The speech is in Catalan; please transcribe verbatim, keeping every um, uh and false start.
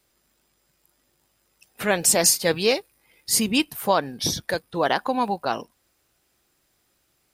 Francesc Xavier Civit Fons, que actuarà com a vocal.